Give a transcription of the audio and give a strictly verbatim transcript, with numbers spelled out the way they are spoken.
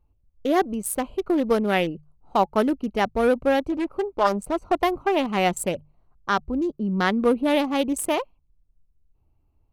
এয়া বিশ্বাসেই কৰিব নোৱাৰি! সকলো কিতাপৰ ওপৰতে দেখোন পঞ্চাছ শতাংশ ৰেহাই আছে। আপুনি ইমান বঢ়িয়া ৰেহাই দিছে।